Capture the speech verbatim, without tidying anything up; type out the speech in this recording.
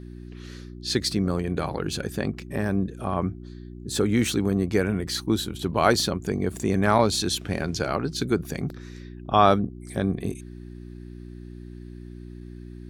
sixty million dollars, I think. And um, so usually when you get an exclusive to buy something, if the analysis pans out, it's a good thing. Um, and